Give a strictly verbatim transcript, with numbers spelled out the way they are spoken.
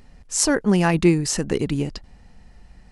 "Certainly I do," said the idiot.